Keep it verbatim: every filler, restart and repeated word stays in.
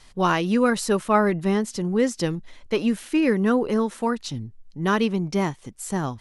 Why, you are so far advanced in wisdom that you fear no ill fortune, not even death itself.